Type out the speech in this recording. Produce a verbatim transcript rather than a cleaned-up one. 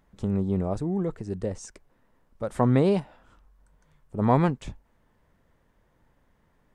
King of the Universe. Ooh, look, it's a disc. But from me, for the moment,